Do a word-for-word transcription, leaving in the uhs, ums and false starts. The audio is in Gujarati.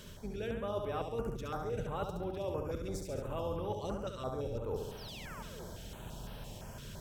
ઇંગ્લેન્ડમાં વ્યાપક જાહેર હાથમોજા વગરની સ્પર્ધાઓનો અંત આવ્યો હતો.